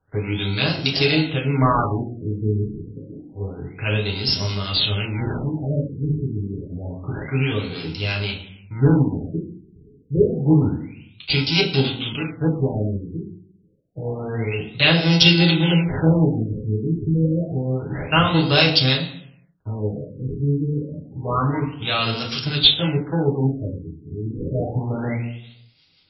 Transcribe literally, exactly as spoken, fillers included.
bilmem. Bir kere tabii mavi, Karadeniz, ondan sonra kırıyor yani yılmıyor ve bunu. Çünkü hep bulutludur, hep yağmurdur. Ben önceleri bunu İstanbul'dayken yağmur yağdığında fırtına çıktı, mutlu olduğumu fark ettim.